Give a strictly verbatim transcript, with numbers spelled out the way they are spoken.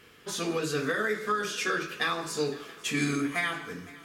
So was the very first church council to happen.